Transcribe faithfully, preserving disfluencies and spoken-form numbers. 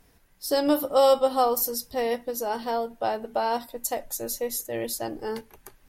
Some of Oberholser's papers are held by the Barker Texas History Center.